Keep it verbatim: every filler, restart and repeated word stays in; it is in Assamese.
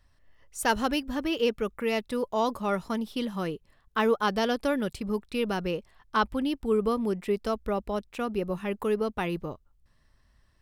স্বাভাৱিকভাৱে এই প্ৰক্ৰিয়াটো অঘৰ্ষণশীল হয় আৰু আদালতৰ নথিভুক্তিৰ বাবে আপুনি পূৰ্ব মুদ্ৰিত প্ৰ পত্ৰ ব্যৱহাৰ কৰিব পাৰিব।